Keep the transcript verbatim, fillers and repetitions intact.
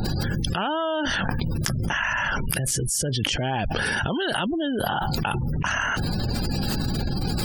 Uh, that's, that's such a trap. I'm gonna, I'm gonna, uh, uh,